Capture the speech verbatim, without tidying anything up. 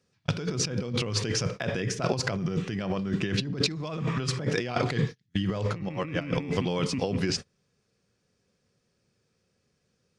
I thought you said don't throw sticks at ethics. That was kind of the thing I wanted to give you, but you want to respect A I. Okay, we welcome our A I overlords, obviously.